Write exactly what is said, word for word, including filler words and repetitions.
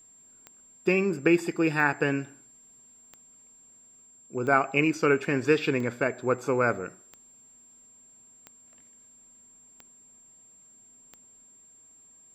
things basically happen without any sort of transitioning effect whatsoever.